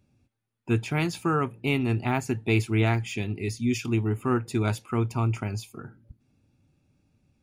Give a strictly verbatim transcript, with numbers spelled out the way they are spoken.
The transfer of in an acid-base reaction is usually referred to as proton transfer.